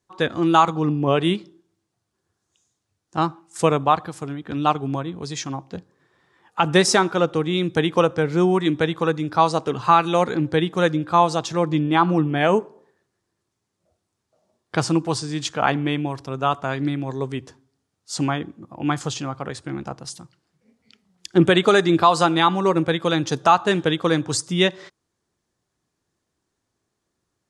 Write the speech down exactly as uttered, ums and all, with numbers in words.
în largul mării, da? Fără barcă, fără nimic, în largul mării, o zi și o noapte. Adesea în călătorii, în pericole pe râuri, în pericole din cauza tâlharilor, în pericole din cauza celor din neamul meu, ca să nu poți să zici că ai mei m-au trădat, ai mei m-au lovit. Să mai, au mai fost cineva care a experimentat asta. În pericole din cauza neamurilor, în pericole în cetate, în pericole în pustie.